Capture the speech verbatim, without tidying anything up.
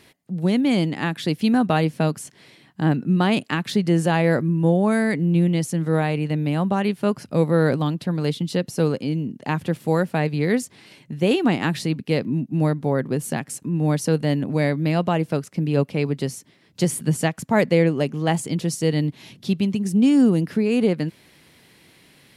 women, actually, female body folks, um, might actually desire more newness and variety than male body folks over long-term relationships. So in after four or five years, they might actually get more bored with sex, more so than where male body folks can be okay with just, just the sex part. They're like less interested in keeping things new and creative. And